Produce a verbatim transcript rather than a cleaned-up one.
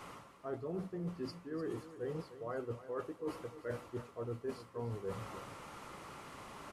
I don't think this theory explains why the particles affect each other this strongly.